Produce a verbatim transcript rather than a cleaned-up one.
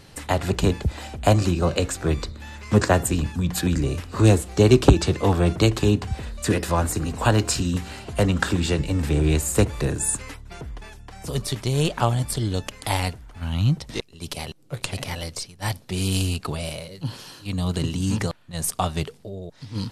advocate and legal expert Motlatsi Moitsuile, who has dedicated over a decade to advancing equality and inclusion in various sectors. So today I wanted to look at, right, legal, okay. legality, that big word, you know, the legalness of it all. Mm-hmm.